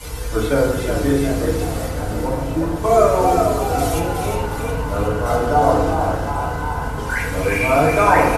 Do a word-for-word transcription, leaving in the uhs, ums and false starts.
Percent, percent, Another five dollars. Another five dollars.